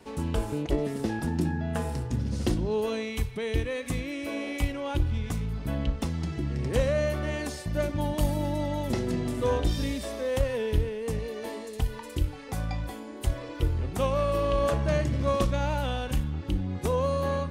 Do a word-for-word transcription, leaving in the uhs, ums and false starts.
Soy peregrino aquí en este mundo triste. No tengo hogar